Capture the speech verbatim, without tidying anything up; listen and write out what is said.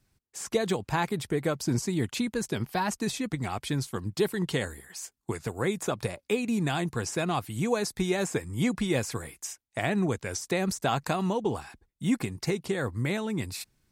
Schedule package pickups and see your cheapest and fastest shipping options from different carriers. With rates up to eighty-nine percent off U S P S and U P S rates. And with the Stamps dot com mobile app, you can take care of mailing and shipping.